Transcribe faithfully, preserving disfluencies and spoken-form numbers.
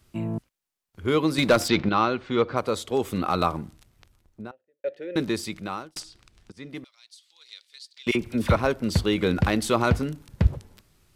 Hören Sie das Signal für Katastrophenalarm. Nach dem Ertönen des Signals sind die bereits vorher festgelegten Verhaltensregeln einzuhalten